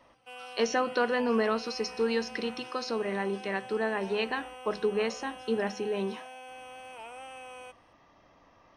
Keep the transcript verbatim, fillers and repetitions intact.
Es autor de numerosos estudios críticos sobre la literatura gallega, portuguesa y brasileña.